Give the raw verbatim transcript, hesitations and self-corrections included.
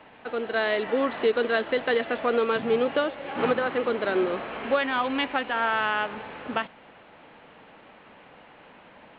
Contra el Burgos y contra el Celta ya estás jugando más minutos. ¿Cómo te vas encontrando? Bueno, aún me falta bastante.